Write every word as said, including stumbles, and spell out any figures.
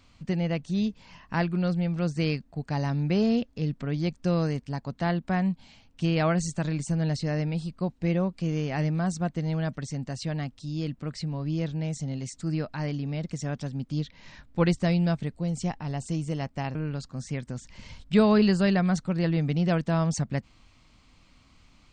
tener aquí a algunos miembros de Cucalambé, el proyecto de Tlacotalpan, que ahora se está realizando en la Ciudad de México, pero que además va a tener una presentación aquí el próximo viernes en el estudio Adelimer, que se va a transmitir por esta misma frecuencia a las seis de la tarde los conciertos. Yo hoy les doy la más cordial bienvenida. Ahorita vamos a platicar